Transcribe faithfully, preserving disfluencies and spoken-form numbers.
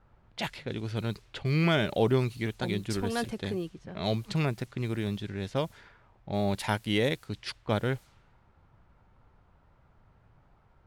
쫙 해가지고서는 정말 어려운 기계로 딱 연주를 했을 때 테크닉이죠. 어, 엄청난 테크닉으로 연주를 해서 어, 자기의 그 주가를